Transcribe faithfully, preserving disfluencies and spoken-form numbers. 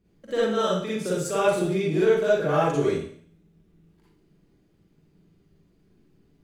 તેમના અંતિમ સંસ્કાર સુધી નિરર્થક રાહ જોઈ.